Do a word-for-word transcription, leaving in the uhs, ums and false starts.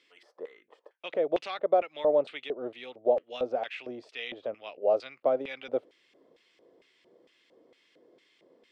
staged. Okay, we'll talk about it more once we get revealed what was actually staged and what wasn't by the end of the